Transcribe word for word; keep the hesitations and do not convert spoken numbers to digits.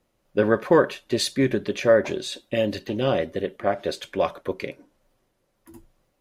The report disputed the charges and denied that it practiced block booking.